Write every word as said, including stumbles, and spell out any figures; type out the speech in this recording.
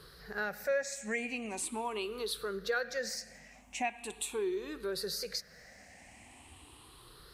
Our first reading this morning is from Judges chapter two, verses six.